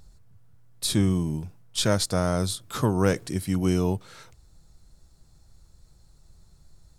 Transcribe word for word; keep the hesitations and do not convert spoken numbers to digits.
to chastise, correct, if you will,